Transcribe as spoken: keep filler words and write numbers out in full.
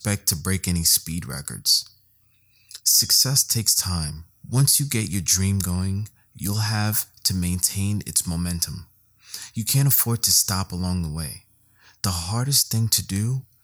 expect to break any speed records. Success takes time. Once you get your dream going, you'll have to maintain its momentum. You can't afford to stop along the way. The hardest thing to do